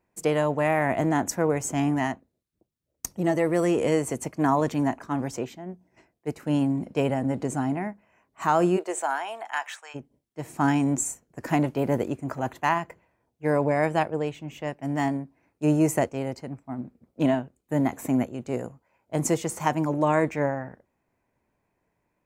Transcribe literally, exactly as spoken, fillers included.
data aware, and that's where we're saying that, you know, there really is, it's acknowledging that conversation between data and the designer. How you design actually defines the kind of data that you can collect back. You're aware of that relationship, and then you use that data to inform, you know, the next thing that you do. And so it's just having a larger